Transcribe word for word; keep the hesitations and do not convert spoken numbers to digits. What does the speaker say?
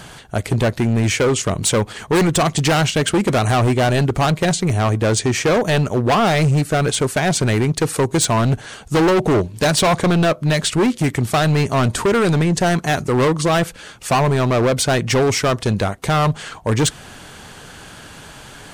uh, conducting these shows from. So we're going to talk to Josh next week about how he got into podcasting, how he does his show, and why he found it so fascinating to focus on the local. That's all coming up next week. You can find me on Twitter in the meantime at The Rogues Life. Follow me on my website, joel sharpton dot com, or just